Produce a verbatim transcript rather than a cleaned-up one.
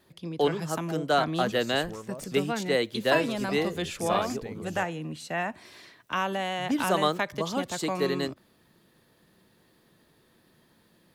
takimi On trochę samoułkami. Zdecydowanie. I fajnie nam to wyszło, wydaje mi się, ale, ale faktycznie taką...